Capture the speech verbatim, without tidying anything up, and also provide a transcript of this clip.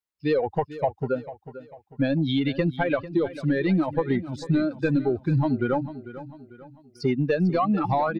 ved å kortfatte det, men gir ikke en feilaktig oppsummering av forbrytelsene denne boken handler om. Siden den gang har